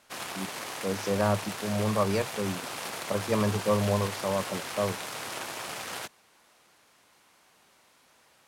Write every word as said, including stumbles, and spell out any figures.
y pues era tipo un mundo abierto y prácticamente todo el mundo estaba conectado.